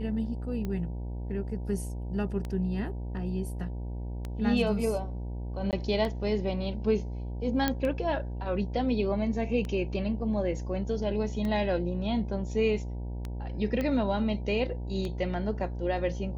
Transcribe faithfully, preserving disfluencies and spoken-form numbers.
ir a México y bueno, creo que pues la oportunidad ahí está, Sí, las dos. obvio, cuando quieras puedes venir. Pues es más, creo que a- ahorita me llegó un mensaje de que tienen como descuentos o algo así en la aerolínea, entonces ah, yo creo que me voy a meter y te mando captura a ver si